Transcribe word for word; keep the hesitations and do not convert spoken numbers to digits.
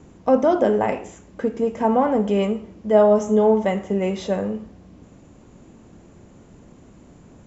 although the lights quickly come on again, there was no ventilation.